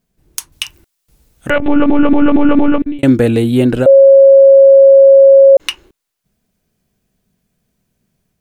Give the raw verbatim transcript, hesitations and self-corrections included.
Mbele yien